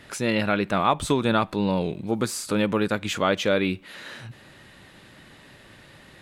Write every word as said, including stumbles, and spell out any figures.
Nehrali tam absolútne naplno, vôbec to neboli takí Švajčiari.